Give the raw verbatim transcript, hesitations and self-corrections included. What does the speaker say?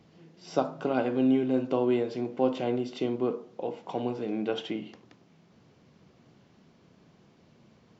Sakra Avenue Lentor Way and Singapore Chinese Chamber of Commerce and Industry